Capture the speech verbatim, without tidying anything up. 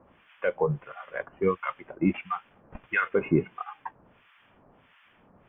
de contrareacció al capitalisme i al feixisme.